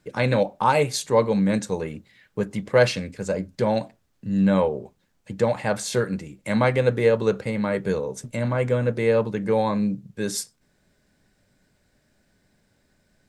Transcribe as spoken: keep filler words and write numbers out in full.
I know I struggle mentally with depression because I don't know. I don't have certainty. Am I going to be able to pay my bills? Am I going to be able to go on this